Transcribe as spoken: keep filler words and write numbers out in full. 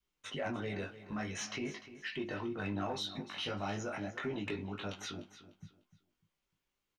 Die Anrede Majestät steht darüber hinaus üblicherweise einer Königinmutter zu.